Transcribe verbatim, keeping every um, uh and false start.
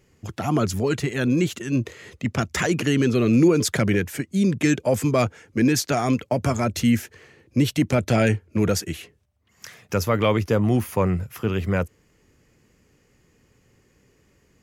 Auch damals wollte er nicht in die Parteigremien, sondern nur ins Kabinett. Für ihn gilt offenbar Ministeramt operativ, nicht die Partei, nur das Ich. Das war, glaube ich, der Move von Friedrich Merz.